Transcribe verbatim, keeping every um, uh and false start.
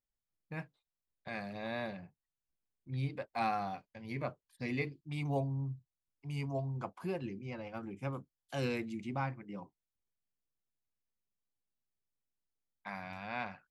นะอ่างี้แบบอ่าอย่างนี้แบบเคยเล่นมีวงมีวงกับเพื่อนหรือมีอะไรครับหรือแค่แบบเอออยู่ที่บ้านคนเดียวอ่า